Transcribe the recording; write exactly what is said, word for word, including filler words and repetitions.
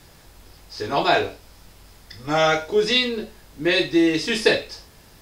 C'est normal. Ma cousine met des sucettes.